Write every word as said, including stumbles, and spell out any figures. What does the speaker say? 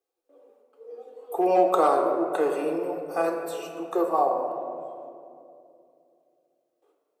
Colocar o carrinho antes do cavalo.